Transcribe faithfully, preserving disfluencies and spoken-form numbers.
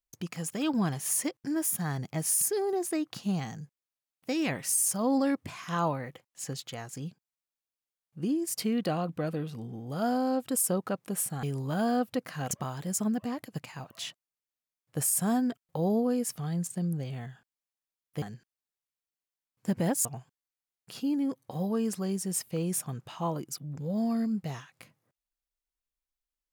because they want to sit in the sun as soon as they can. They are solar powered, says Jazzy. These two dog brothers love to soak up the sun. They love to cuddle. Spot is on the back of the couch. The sun always finds them there. Then, the best of all, Keanu always lays his face on Polly's warm back.